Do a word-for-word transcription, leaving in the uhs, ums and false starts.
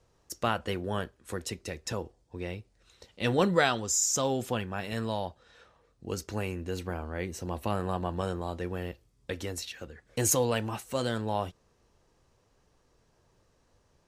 spot they want for tic-tac-toe, okay? And one round was so funny. My in-law was playing this round, right? So my father-in-law and my mother-in-law, they went against each other. And so, like, my father-in-law,